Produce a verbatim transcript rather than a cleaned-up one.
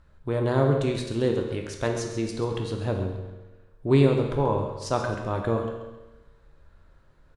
We are now reduced to live at the expense of these daughters of heaven. We are the poor, succoured by God.